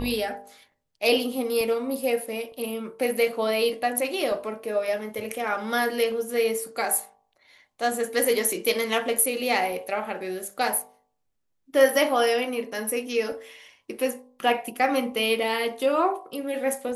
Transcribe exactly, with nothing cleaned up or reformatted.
vida, el ingeniero, mi jefe, em, pues dejó de ir tan seguido porque obviamente le quedaba más lejos de su casa. Entonces, pues ellos sí tienen la flexibilidad de trabajar desde su casa. Entonces dejó de venir tan seguido y pues prácticamente era yo y mi responsabilidad